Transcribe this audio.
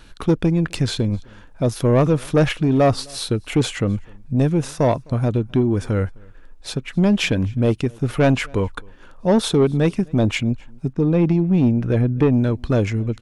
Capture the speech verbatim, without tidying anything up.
clipping and kissing, as for other fleshly lusts Sir Tristram never thought nor had to do with her. Such mention maketh the French book. Also it maketh mention that the lady weened there had been no pleasure but